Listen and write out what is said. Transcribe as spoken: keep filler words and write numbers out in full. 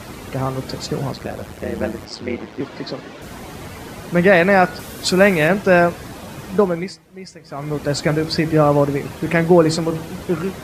Ska han nog sno hans kläder. Det är väldigt smidigt gjort liksom. Men grejen är att så länge inte de är mis- misstänksamma mot det så kan du i princip göra vad du vill. Du kan gå liksom och